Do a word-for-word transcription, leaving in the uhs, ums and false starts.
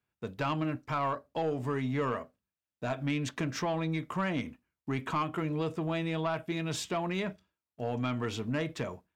the dominant power over Europe. That means controlling Ukraine, reconquering Lithuania, Latvia, and Estonia, all members of NATO,